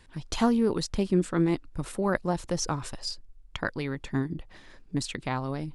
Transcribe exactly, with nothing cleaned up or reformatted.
I tell you it was taken from it before it left this office, tartly returned Mister Galloway.